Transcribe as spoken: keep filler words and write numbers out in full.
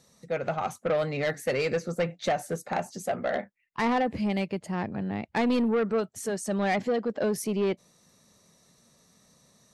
to go to the hospital in New York City. This was like just this past December. I had a panic attack one night. I mean, we're both so similar. I feel like with O C D, it